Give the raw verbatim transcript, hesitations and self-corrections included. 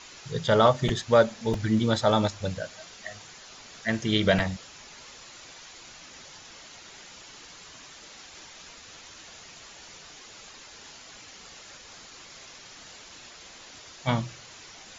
चलाओ, फिर उसके बाद वो भिंडी मसाला मस्त बन जाता है। मैंने तो यही बना है। हाँ